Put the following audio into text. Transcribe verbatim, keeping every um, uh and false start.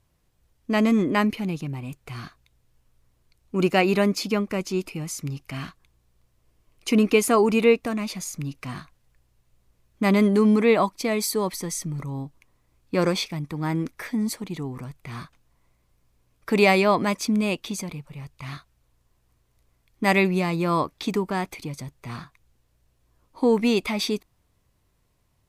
나는 남편에게 말했다. 우리가 이런 지경까지 되었습니까? 주님께서 우리를 떠나셨습니까? 나는 눈물을 억제할 수 없었으므로 여러 시간 동안 큰 소리로 울었다. 그리하여 마침내 기절해버렸다. 나를 위하여 기도가 드려졌다. 호흡이 다시